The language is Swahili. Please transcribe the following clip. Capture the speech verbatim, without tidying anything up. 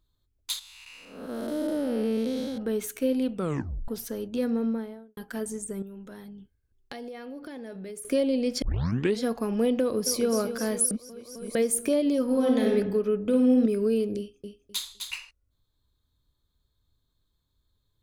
baiskeli kusaidia mama yao na kazi za nyumbani. Alianguka na baiskeli licha kwa mwendo usio wa kasi. Baiskeli huwa na migurudumu miwili.